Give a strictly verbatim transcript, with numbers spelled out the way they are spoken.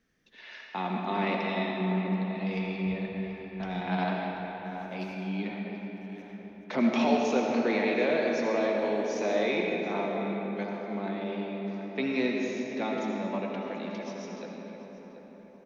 Um, I am a, uh, a compulsive creator, is what I will say, um, with my fingers dancing in a lot of different ecosystems.